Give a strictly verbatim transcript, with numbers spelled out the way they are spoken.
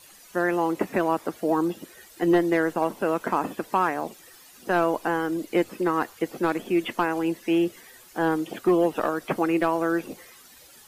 very long to fill out the forms, and then there's also a cost to file. So um, it's not it's not a huge filing fee. Um, schools are twenty dollars